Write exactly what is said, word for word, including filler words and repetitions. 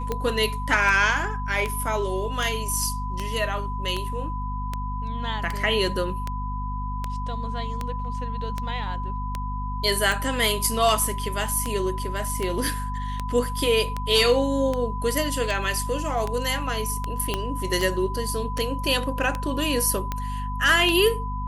conectar, aí falou, mas de geral mesmo, nada. Tá caído. Estamos ainda com o servidor desmaiado. Exatamente. Nossa, que vacilo, que vacilo. Porque eu gostaria de jogar mais que eu jogo, né? Mas, enfim, vida de adultas não tem tempo pra tudo isso. Aí,